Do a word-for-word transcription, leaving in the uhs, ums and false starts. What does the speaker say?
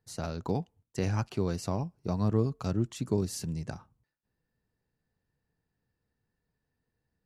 살고 대학교에서 영어를 가르치고 있습니다.